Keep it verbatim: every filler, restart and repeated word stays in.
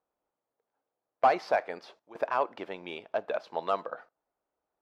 by seconds without giving me a decimal number.